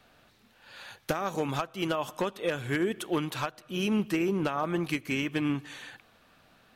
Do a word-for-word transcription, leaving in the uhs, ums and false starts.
Darum hat ihn auch Gott erhöht und hat ihm den Namen gegeben,